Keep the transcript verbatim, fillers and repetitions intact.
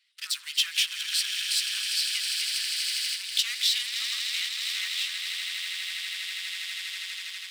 It's a rejection of accepted status. It's, it's a rejection of a manufactured